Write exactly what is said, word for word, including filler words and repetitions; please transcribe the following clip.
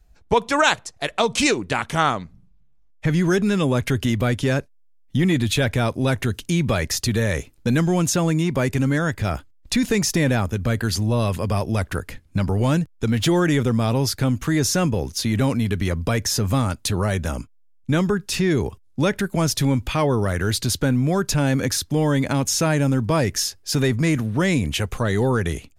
Book direct at L Q dot com. Have you ridden an electric e-bike yet? You need to check out Lectric E-Bikes today, the number one selling e-bike in America. Two things stand out that bikers love about Lectric. Number one, the majority of their models come pre-assembled, so you don't need to be a bike savant to ride them. Number two, Lectric wants to empower riders to spend more time exploring outside on their bikes, so they've made range a priority.